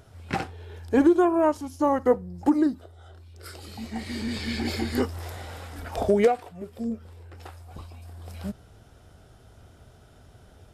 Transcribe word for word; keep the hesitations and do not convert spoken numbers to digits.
Иди давай, осознавай, это, блин. Хуяк, муку.